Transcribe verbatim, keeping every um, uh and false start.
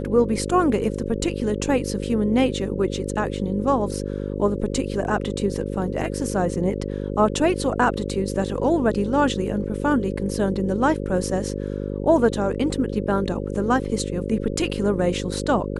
will be stronger if the particular traits of human nature which its action involves, or the particular aptitudes that find exercise in it, are traits or aptitudes that are already largely and profoundly concerned in the life process, or that are intimately bound up with the life history of the particular racial stock.